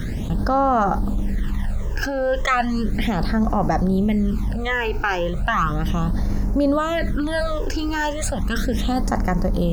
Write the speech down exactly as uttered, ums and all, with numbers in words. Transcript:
ก็คือการหาทางออกแบบนี้มันง่ายไปหรือเปล่านะคะมินว่าเรื่องที่ง่ายที่สุดก็คือแค่จัดการตัวเอง